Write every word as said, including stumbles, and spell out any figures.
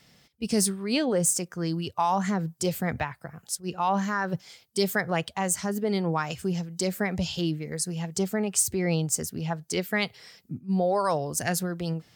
Because realistically, we all have different backgrounds. We all have different, like as husband and wife, we have different behaviors. We have different experiences. We have different morals as we're being